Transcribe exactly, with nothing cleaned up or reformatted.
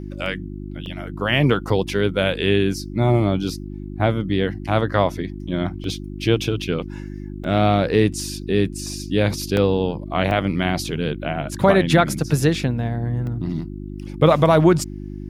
a you know grander culture that is no no no just have a beer, have a coffee, you know, just chill chill chill. Uh, it's it's yeah still I haven't mastered it. At, it's quite a juxtaposition means. There, you know. Mm-hmm. But but I would